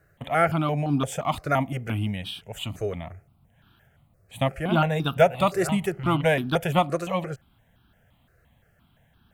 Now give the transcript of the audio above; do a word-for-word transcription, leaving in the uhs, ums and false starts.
wordt aangenomen omdat zijn achternaam Ibrahim is, of zijn voornaam. Snap je? Ja, nee, dat, dat, dat is niet het probleem. Dat is, wat, dat is overigens...